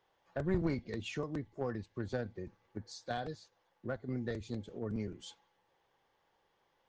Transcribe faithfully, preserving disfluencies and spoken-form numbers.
Every week, a short report is presented with status, recommendations, or news.